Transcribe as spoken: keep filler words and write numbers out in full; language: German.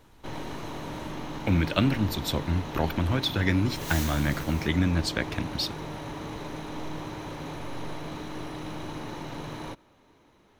Um mit anderen zu zocken, braucht man heutzutage nicht einmal mehr grundlegende Netzwerkkenntnisse.